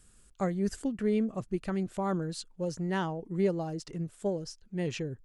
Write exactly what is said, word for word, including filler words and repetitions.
Our youthful dream of becoming farmers was now realized in fullest measure.